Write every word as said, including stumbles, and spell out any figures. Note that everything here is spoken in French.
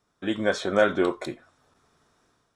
Ligue nationale de hockey.